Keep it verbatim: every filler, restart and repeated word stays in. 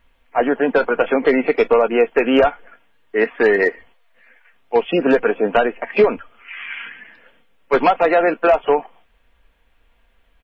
Hay otra interpretación que dice que todavía este día es eh, posible presentar esa acción. Pues más allá del plazo,